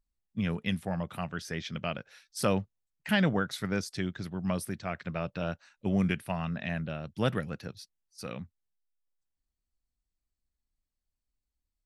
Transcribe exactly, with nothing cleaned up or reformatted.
you know, informal conversation about it. So kind of works for this too, because we're mostly talking about uh, a wounded fawn and uh, blood relatives. So